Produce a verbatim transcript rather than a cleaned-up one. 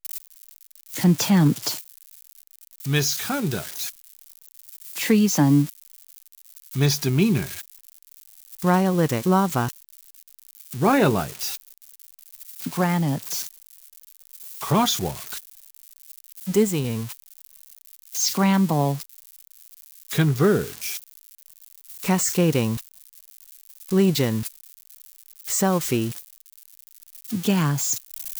contempt, misconduct, treason, misdemeanor, rhyolitic lava, rhyolite, granite, crosswalk, dizzying, scramble, converge, cascading, legion, selfie, gasp,